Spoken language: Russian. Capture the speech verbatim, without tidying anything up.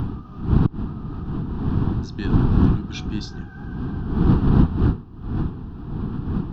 сбер ты любишь песни